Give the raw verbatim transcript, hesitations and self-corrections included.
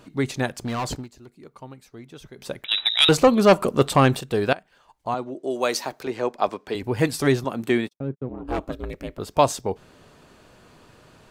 reaching out to me, asking me to look at your comics, read your scripts. As long as I've got the time to do that, I will always happily help other people. Hence the reason that I'm doing it. I want to help as many people as possible.